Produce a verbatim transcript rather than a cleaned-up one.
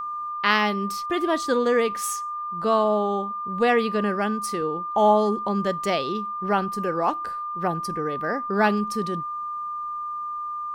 And pretty much the lyrics go, where are you gonna run to? All on the day, run to the rock, run to the river, run to the